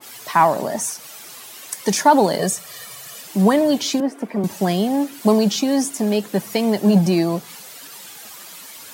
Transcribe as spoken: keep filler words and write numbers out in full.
powerless. The trouble is, when we choose to complain, when we choose to make the thing that we do